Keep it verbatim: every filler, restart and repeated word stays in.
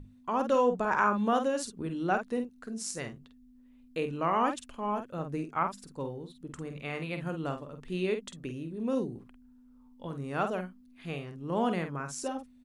although by our mother's reluctant consent. A large part of the obstacles between Annie and her lover appeared to be removed. On the other hand, Lorna and myself